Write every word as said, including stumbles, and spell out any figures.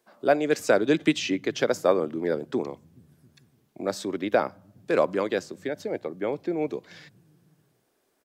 l'anniversario del P C che c'era stato nel duemilaventuno. Un'assurdità, però abbiamo chiesto un finanziamento, l'abbiamo ottenuto.